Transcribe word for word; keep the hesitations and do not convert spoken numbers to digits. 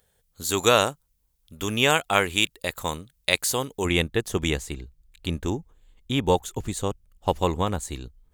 যোগা দুনিয়াৰ আৰ্হিত এখন একচন-অৰিয়েণ্টেড ছবি আছিল, কিন্তু ই বক্স অফিচত সফল হোৱা নাছিল।